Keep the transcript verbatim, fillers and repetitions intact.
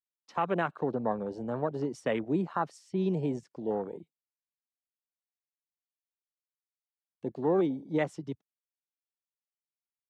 tabernacled among us. And then what does it say? We have seen his glory. The glory, yes, it depends.